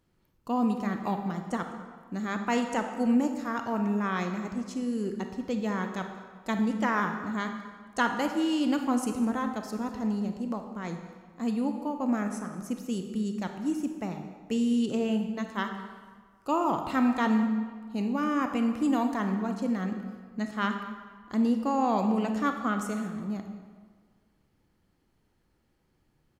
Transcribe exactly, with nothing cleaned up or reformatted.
ก็มีการออกหมายจับนะคะไปจับกุมแม่ค้าออนไลน์นะคะที่ชื่ออาทิตยากับกันนิกานะคะจับได้ที่นครศรีธรรมราชกับสุราษฎร์ธานีอย่างที่บอกไปอายุก็ประมาณสามสิบสี่ปีกับยี่สิบแปดปีเองนะคะก็ทำกันเห็นว่าเป็นพี่น้องกันว่าเช่นนั้นนะคะอันนี้ก็มูลค่าความเสียหายเนี่ย